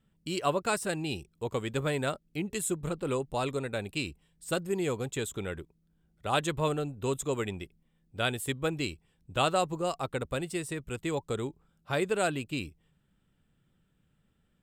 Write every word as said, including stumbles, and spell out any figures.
ఈ అవకాశాన్ని ఒక విధమైన ఇంటి శుభ్రతలో పాల్గొనడానికి సద్వినియోగం చేసుకున్నాడు. రాజభవనం దోచుకోబడింది, దాని సిబ్బంది, దాదాపుగా అక్కడ పనిచేసే ప్రతి ఒక్కరూ హైదర్ అలీకి